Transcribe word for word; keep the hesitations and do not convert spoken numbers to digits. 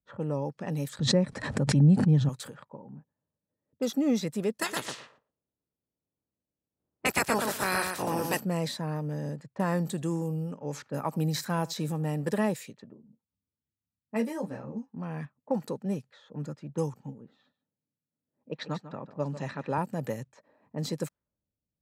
gelopen en heeft gezegd dat hij niet meer zou terugkomen. Dus nu zit hij weer thuis. Ik heb hem gevraagd om met mij samen de tuin te doen of de administratie van mijn bedrijfje te doen. Hij wil wel, maar komt tot niks, omdat hij doodmoe is. Ik snap dat, want hij gaat laat naar bed en zit er